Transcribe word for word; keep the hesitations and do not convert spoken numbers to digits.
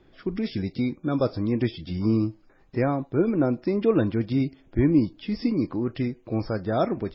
수두실리지 남바 정년되시지 대한 범난 땡조 런조지 범이 취신이 그우티 공사자로 보지